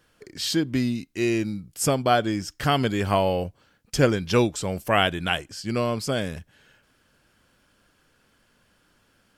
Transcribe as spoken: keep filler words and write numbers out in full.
should be in somebody's comedy hall telling jokes on Friday nights. You know what I'm saying?